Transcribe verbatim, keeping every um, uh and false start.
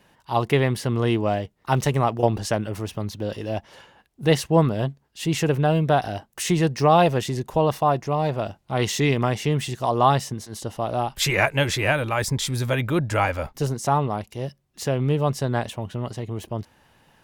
I'll give him some leeway. I'm taking like one percent of responsibility there. This woman, she should have known better. She's a driver. She's a qualified driver. I assume. I assume she's got a license and stuff like that. She had, no, she had a license. She was a very good driver. Doesn't sound like it. So move on to the next one because I'm not taking responsibility.